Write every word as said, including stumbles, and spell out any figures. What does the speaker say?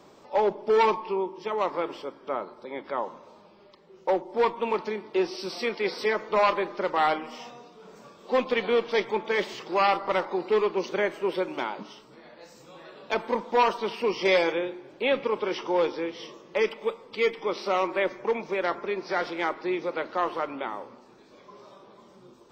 Ao ponto, já lá vamos, senhor Deputado, tenha calma. Ao ponto número sessenta e sete da Ordem de Trabalhos, contributos em contexto escolar para a cultura dos direitos dos animais. A proposta sugere, entre outras coisas, que a educação deve promover a aprendizagem ativa da causa animal.